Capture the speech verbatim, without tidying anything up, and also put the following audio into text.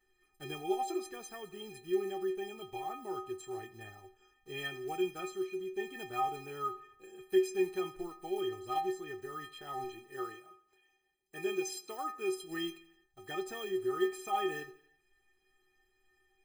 And then we'll also discuss how Dean's viewing everything in the bond markets right now and what investors should be thinking about in their fixed income portfolios. Obviously a very challenging area. And then to start this week, I've got to tell you, very excited.